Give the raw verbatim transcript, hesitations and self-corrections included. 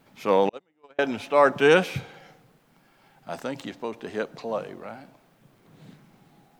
So let me go ahead and start this. I think you're supposed to hit play, right?